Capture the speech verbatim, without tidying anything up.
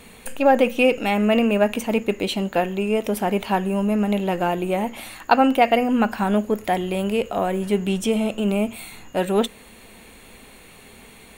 इसके बाद देखिए मैं मैंने मेवा की सारी प्रिपरेशन कर ली है, तो सारी थालियों में मैंने लगा लिया है। अब हम क्या करेंगे, मखानों को तल लेंगे और ये जो बीजे हैं इन्हें रोस्ट